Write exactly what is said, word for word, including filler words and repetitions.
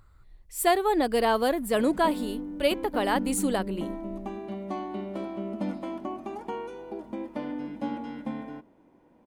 सर्व नगरावर जणू काही प्रेतकळा दिसू लागली.